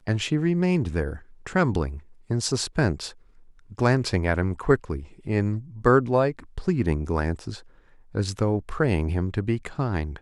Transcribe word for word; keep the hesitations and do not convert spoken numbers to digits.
and she remained there, trembling, in suspense, glancing at him quickly, in bird-like, pleading glances, as though praying him to be kind.